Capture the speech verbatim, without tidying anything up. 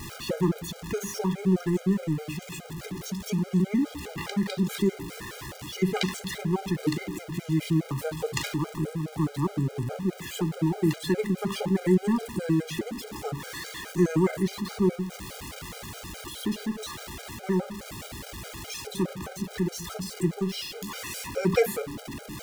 faire une petite pause sanguine dans les yeux, une petite petite minute, comme si j'ai fait un petit traitement de bébé, et puis j'ai fini par faire quoi, tu vois, comme ça, comme ça, voilà, tout simplement. Et vous savez qu'une fois que je sors de la liner, je fais des petites, euh, voilà, des petites, euh, petites, voilà, je fais une pratique pour le stress et le poche. Euh, bref.